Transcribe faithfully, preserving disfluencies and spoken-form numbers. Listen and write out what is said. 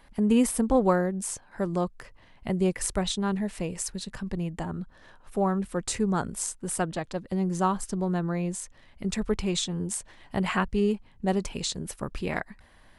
And these simple words, her look, and the expression on her face which accompanied them, formed for two months the subject of inexhaustible memories, interpretations, and happy meditations for Pierre.